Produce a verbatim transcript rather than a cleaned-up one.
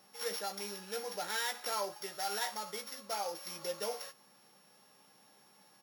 Fresh, I mean, lemons behind coffins. I like my bitches bossy, but don't